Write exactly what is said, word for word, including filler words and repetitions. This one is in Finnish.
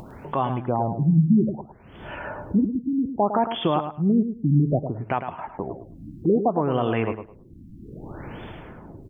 mikä on hyvä. Nyt kannattaa katsoa, mitä se tapahtuu. Leipä voi olla leivottu.